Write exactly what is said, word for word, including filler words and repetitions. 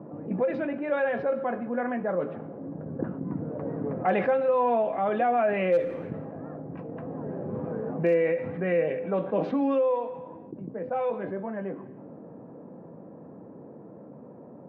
Y por eso le quiero agradecer particularmente a Rocha. Alejandro hablaba de, de, de lo tosudo y pesado que se pone Alejo.